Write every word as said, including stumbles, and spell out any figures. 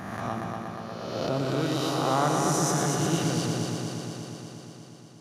Dann würde ich sagen,